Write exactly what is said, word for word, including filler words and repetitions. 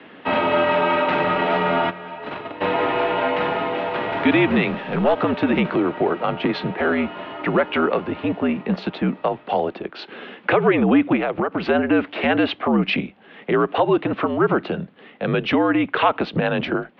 Good evening, and welcome to the Hinckley Report. I'm Jason Perry, director of the Hinckley Institute of Politics. Covering the week, we have Representative Candice Pierucci, a Republican from Riverton, and Majority Caucus Manager